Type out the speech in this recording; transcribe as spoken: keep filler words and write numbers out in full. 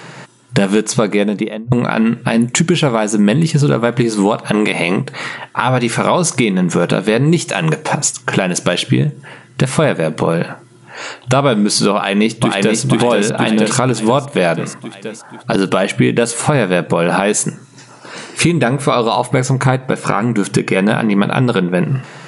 Da wird zwar gerne die Endung an ein typischerweise männliches oder weibliches Wort angehängt, aber die vorausgehenden Wörter werden nicht angepasst. Kleines Beispiel, der Feuerwehrboll. Dabei müsste doch eigentlich durch eigentlich das durch Boll das, ein neutrales Wort werden. Also Beispiel, das Feuerwehrboll heißen. Vielen Dank für eure Aufmerksamkeit. Bei Fragen dürft ihr gerne an jemand anderen wenden.